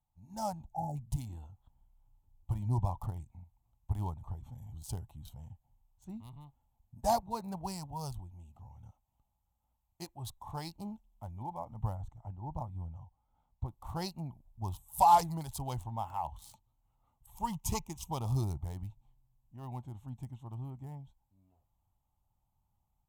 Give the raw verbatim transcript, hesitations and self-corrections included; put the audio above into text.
None idea. But he knew about Creighton. But he wasn't a Creighton fan. He was a Syracuse fan. See? Mm-hmm. That wasn't the way it was with me growing up. It was Creighton. I knew about Nebraska. I knew about U N O. But Creighton was five minutes away from my house. Free tickets for the hood, baby. You ever went to the free tickets for the hood games?